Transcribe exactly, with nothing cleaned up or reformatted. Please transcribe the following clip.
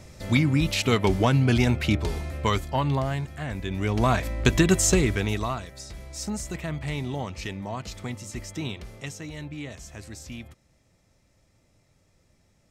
We reached over one million people, both online and in real life. But did it save any lives? Since the campaign launch in March twenty sixteen, S A N B S has received